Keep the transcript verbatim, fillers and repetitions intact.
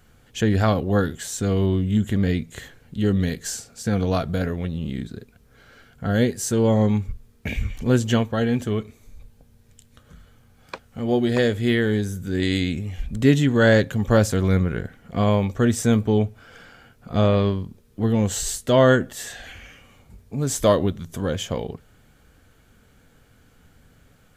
show you how it works so you can make your mix sound a lot better when you use it. All right, so um, let's jump right into it. And what we have here is the Digirad compressor limiter. Um, pretty simple. Uh, we're gonna start. Let's start with the threshold.